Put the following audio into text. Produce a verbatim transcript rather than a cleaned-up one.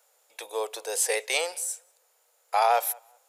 to go to the settings. After